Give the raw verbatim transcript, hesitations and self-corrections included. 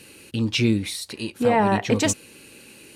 induced. It felt yeah, really it just